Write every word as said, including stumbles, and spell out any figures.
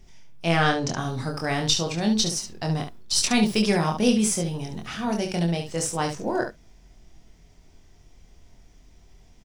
and um, her grandchildren, just, um, just trying to figure out babysitting and how are they going to make this life work.